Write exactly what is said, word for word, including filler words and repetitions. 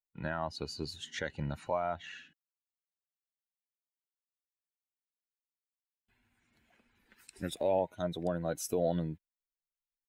Analysis is checking the flash. There's all kinds of warning lights still on in